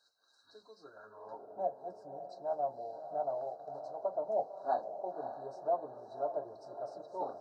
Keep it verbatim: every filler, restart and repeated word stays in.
ということで、あの、ね、エスにじゅういちなな もななをお持ちの方も、はい、多くの ピーエスダブリュー の字あたりを追加すると、